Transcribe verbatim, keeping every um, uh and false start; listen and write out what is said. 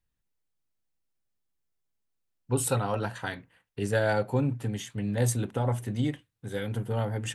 بص انا اقول لك حاجه. اذا كنت مش من الناس اللي بتعرف تدير زي ما انت بتقول، انا ما بحبش